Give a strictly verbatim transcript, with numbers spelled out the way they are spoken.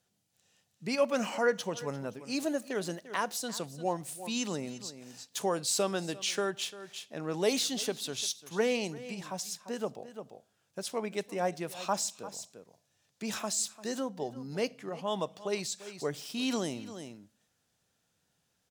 Be open-hearted towards one another, even if there is an absence of warm feelings towards some in the church and relationships are strained. Be hospitable. That's where we get the idea of hospital. Be hospitable. Make your home a place where healing